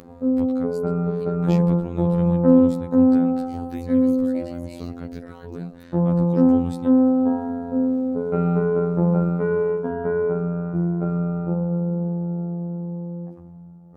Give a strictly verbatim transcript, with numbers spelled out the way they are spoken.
Подкаст. Наші патрони отримують бонусний контент, годинні випуски замість сорок п'ять хвилин, а також бонусні.